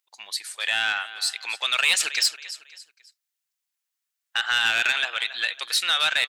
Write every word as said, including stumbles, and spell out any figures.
como si fuera, no sé, como cuando rayas el queso. Ajá, agarran las barritas, la- porque es una barra de